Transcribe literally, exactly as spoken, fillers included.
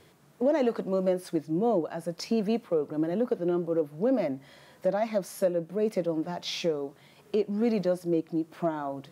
When I look at Moments with Mo as a T V program, and I look at the number of women that I have celebrated on that show, it really does make me proud.